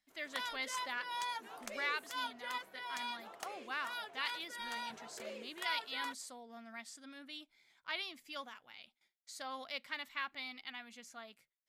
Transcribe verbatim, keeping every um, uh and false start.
There's a twist that grabs me enough that I'm like, oh wow, that is really interesting. Maybe I am sold on the rest of the movie. I didn't feel that way. So it kind of happened, and I was just like,